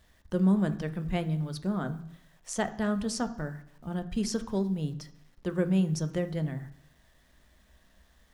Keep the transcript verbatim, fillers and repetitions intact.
the moment their companion was gone, sat down to supper on a piece of cold meat, the remains of their dinner.